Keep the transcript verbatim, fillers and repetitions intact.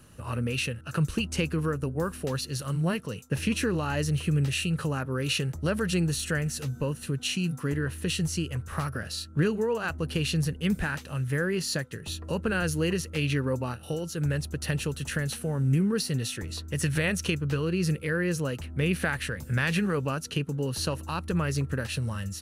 Automation. A complete takeover of the workforce is unlikely. The future lies in human-machine collaboration, leveraging the strengths of both to achieve greater efficiency and progress. Real-world applications and impact on various sectors. OpenAI's latest A J robot holds immense potential to transform numerous industries. Its advanced capabilities in areas like manufacturing. Imagine robots capable of self-optimizing production lines,